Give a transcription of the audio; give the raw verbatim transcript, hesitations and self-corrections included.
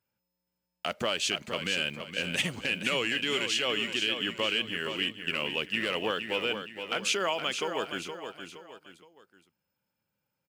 I probably shouldn't I probably come in. Come and in. they went, no, you're doing no, a show. You get it, your butt in here. We, you know, like you got to work. Well, then I'm sure all my coworkers.